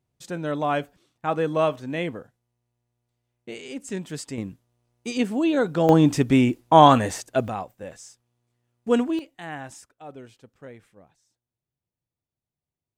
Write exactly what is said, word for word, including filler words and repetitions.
in their life how they loved a neighbor. It's interesting. If we are going to be honest about this, when we ask others to pray for us,